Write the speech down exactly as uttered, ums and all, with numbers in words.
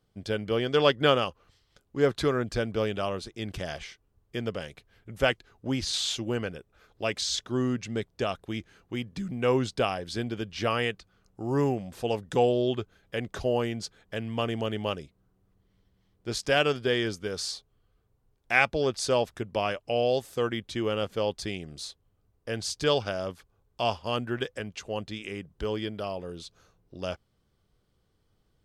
ten billion dollars. They're like, no, no, we have two hundred ten billion dollars in cash in the bank. In fact, we swim in it like Scrooge McDuck. We we do nosedives into the giant room full of gold and coins and money, money, money. The stat of the day is this. Apple itself could buy all thirty-two N F L teams and still have one hundred twenty-eight billion dollars left.